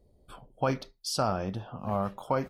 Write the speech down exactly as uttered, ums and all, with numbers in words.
white side are quite